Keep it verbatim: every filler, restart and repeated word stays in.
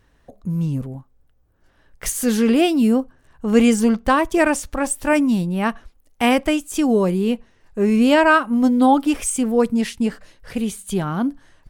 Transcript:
миру. К сожалению, в результате распространения этой теории вера многих сегодняшних христиан